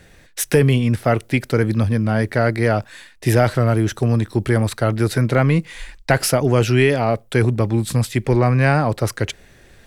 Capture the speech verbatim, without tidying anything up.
stémy, infarkty, ktoré vidno hneď na é ká gé a tí záchranári už komunikujú priamo s kardiocentrami, tak sa uvažuje, a to je hudba budúcnosti podľa mňa, a otázka,